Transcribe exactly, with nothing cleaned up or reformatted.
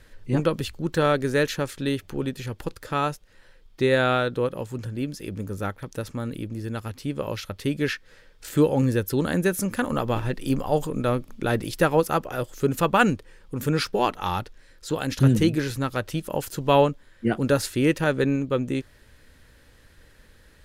Ja. Unglaublich guter gesellschaftlich-politischer Podcast, der dort auf Unternehmensebene gesagt hat, dass man eben diese Narrative auch strategisch für Organisationen einsetzen kann und aber halt eben auch, und da leite ich daraus ab, auch für einen Verband und für eine Sportart, so ein strategisches mhm. Narrativ aufzubauen. Ja. Und das fehlt halt, wenn beim D